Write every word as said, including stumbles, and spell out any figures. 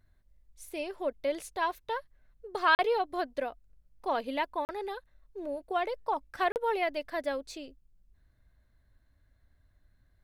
ସେ ହୋଟେଲ୍ ଷ୍ଟାଫ୍‌ଟା ଭାରି ଅଭଦ୍ର । କହିଲା କ'ଣ ନା ମୁଁ କୁଆଡ଼େ କଖାରୁ ଭଳିଆ ଦେଖାଯାଉଛି ।